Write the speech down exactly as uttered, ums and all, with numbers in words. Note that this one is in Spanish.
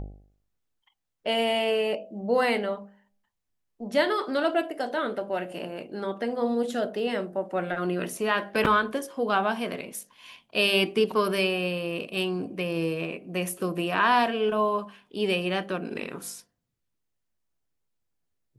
Eh, bueno, ya no, no lo practico tanto porque no tengo mucho tiempo por la universidad, pero antes jugaba ajedrez, eh, tipo de, en- de, de estudiarlo y de ir a torneos.